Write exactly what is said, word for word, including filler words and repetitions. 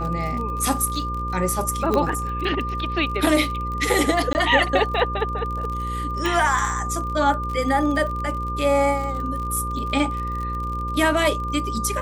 あのね、うん、さつきあれさつきごがつさつきついてるあれうわーちょっと待ってなんだったっけむつきえやばい出ていちが